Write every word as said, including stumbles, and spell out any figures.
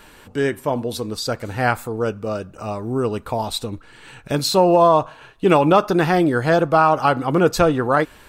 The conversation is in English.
Big fumbles in the second half for Redbud uh, really cost them. And so, uh, you know, nothing to hang your head about. I'm, I'm going to tell you right